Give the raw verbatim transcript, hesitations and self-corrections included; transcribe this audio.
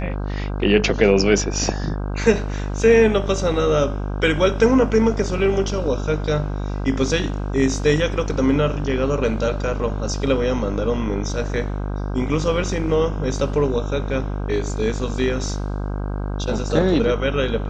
eh, que yo choqué dos veces. Sí, no pasa nada. Pero igual tengo una prima que suele ir mucho a Oaxaca. Y pues ella, este, ella creo que también ha llegado a rentar carro. Así que le voy a mandar un mensaje. Incluso a ver si no está por Oaxaca este, esos días. Chance okay. Hasta podría verla y le